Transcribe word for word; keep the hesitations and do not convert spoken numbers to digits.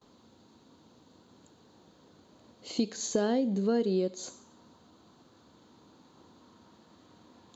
фиксай дворец